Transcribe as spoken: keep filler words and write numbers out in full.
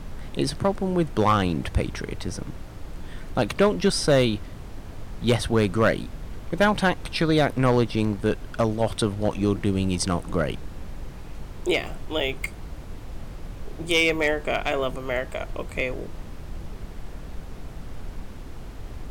It's a problem with blind patriotism. Like, don't just say, yes, we're great, without actually acknowledging that a lot of what you're doing is not great. Yeah, like, yay America, I love America. Okay, well,